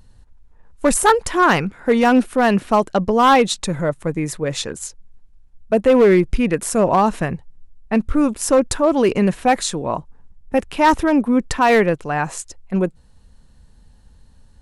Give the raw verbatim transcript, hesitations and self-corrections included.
For some time her young friend felt obliged to her for these wishes, but they were repeated so often, and proved so totally ineffectual, that Catherine grew tired at last, and would